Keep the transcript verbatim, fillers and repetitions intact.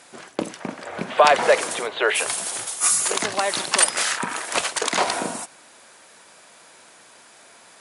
Five seconds to insertion. Laser wire deployed.